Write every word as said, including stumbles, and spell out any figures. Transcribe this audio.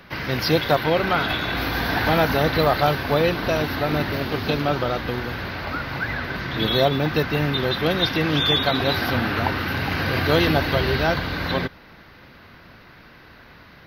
En cierta forma van a tener que bajar cuentas, van a tener porque es más barato Uber. Y realmente tienen, los dueños tienen que cambiar sus unidades, porque hoy en la actualidad por